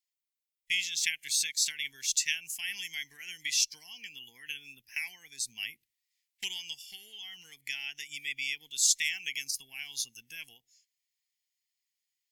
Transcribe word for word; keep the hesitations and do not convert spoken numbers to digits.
Ephesians chapter six, starting in verse ten, "Finally, my brethren, be strong in the Lord and in the power of his might. Put on the whole armor of God, that ye may be able to stand against the wiles of the devil.